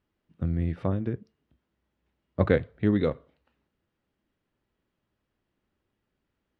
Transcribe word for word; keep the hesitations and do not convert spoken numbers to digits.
Let me find it. Okay, here we go.